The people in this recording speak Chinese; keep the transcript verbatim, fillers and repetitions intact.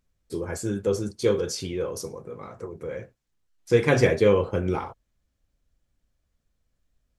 煮，还是都是旧的漆肉什么的嘛，对不对？所以看起来就很老。